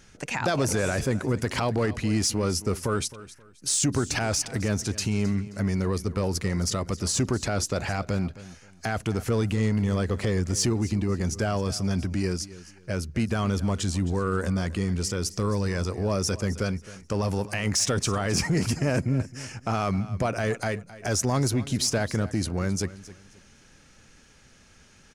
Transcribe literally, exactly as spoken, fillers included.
the Cowboys. That was it. I think with the Cowboy piece was the first super test against a team. I mean, there was the Bills game and stuff, but the super test that happened after the Philly game, and you're like, okay, let's see what we can do against Dallas, and then to be as as beat down as much as you were in that game, just as thoroughly as it was, I think then the level of angst starts rising again. Um, but I, I, as long as we keep stacking up these wins, like,